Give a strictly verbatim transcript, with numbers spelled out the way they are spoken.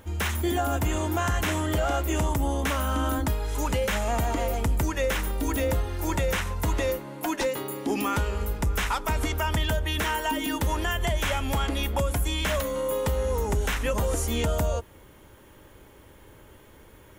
Love you man, who love you woman. Kude, kude, kude, kude, kude, kude, woman. Apasi pa mi lobi na la you buna de ya mwani bossio, yo bossio.